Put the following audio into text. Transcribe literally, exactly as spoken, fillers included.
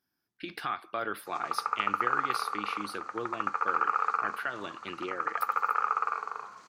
Peacock butterflies and various species of woodland bird are prevalent in the area.